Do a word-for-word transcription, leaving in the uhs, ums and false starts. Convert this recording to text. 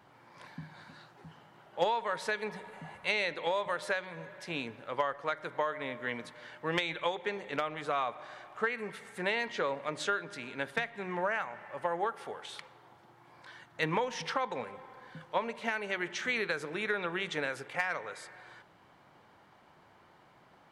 All of our seven, and all of our seventeen of our collective bargaining agreements remain open and unresolved, creating financial uncertainty and affecting the morale of our workforce. And most troubling, Albany County had retreated as a leader in the region as a catalyst.